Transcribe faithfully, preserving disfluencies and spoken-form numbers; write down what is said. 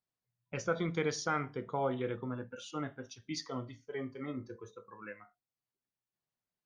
È stato interessante cogliere come le persone percepiscano differentemente questo problema.